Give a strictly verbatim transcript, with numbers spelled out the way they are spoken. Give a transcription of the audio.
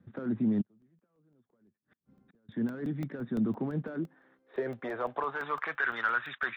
establecimientos visitados en los cuales se hace una verificación documental, se empieza un proceso que termina las inspecciones